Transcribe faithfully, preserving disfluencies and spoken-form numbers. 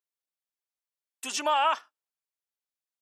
뜨지 마.